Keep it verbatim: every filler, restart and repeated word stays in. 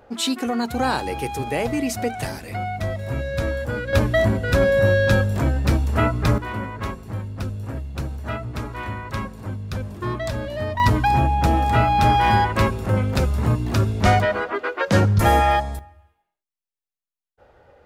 Un ciclo naturale che tu devi rispettare.